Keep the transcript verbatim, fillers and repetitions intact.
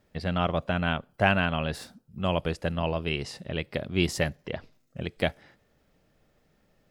niin sen arvo tänään, tänään olisi nolla pilkku nolla viisi, eli viisi senttiä. Eli